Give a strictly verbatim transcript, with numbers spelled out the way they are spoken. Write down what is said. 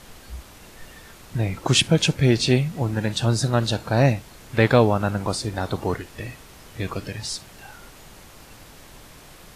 네, 구십팔 초 페이지. 오늘은 전승환 작가의 내가 원하는 것을 나도 모를 때 읽어드렸습니다.